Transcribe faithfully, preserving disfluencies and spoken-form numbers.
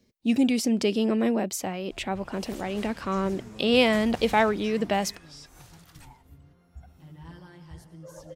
You can do some digging on my website, travel content writing dot com, and if I were you, the best